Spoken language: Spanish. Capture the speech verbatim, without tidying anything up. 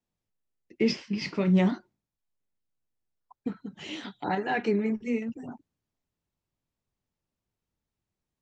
¿Es, es coña? ¡Hala, qué coincidencia!